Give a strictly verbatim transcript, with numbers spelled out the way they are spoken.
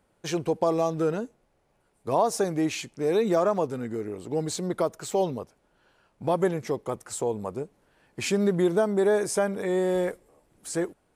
toparlandığını, Galatasaray'ın değişikliklerine yaramadığını görüyoruz. Gomis'in bir katkısı olmadı. Babel'in çok katkısı olmadı. E şimdi birdenbire sen... E, se